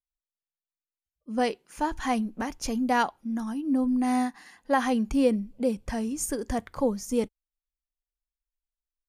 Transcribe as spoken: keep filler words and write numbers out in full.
Vậy pháp hành bát chánh đạo nói nôm na là hành thiền để thấy sự thật khổ diệt.